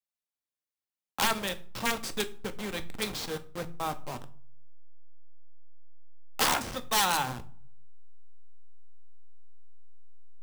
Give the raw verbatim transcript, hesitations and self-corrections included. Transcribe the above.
I'm in constant communication with my Father. I survive